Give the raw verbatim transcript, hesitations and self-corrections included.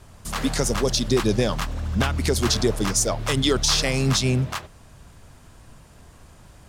because of what you did to them, not because of what you did for yourself. And you're changing